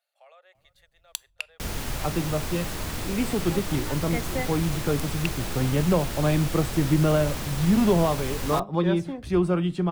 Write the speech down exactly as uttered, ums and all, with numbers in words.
A teď vlastně, i když jsou to děti, on tam spojí, říkali, to jsou děti, to je jedno, ona jim prostě vymele díru do hlavy no, a oni jasně. Přijdou za rodičema